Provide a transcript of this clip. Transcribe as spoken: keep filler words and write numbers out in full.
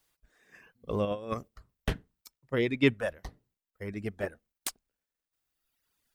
Lord, pray to get better. Pray to get better.